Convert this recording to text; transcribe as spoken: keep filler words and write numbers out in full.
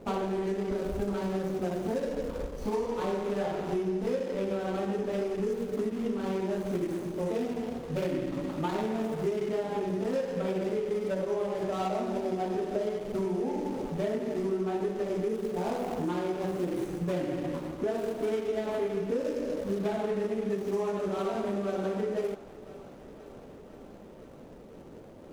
parliamentary election minus plus. So I will take and multiply with three minus six. Okay? Then minus j cap is by taking the row and the column and multiply two. Then you will multiply this as minus six. Then plus k cap into you have to take this row and the column and you are multiplying.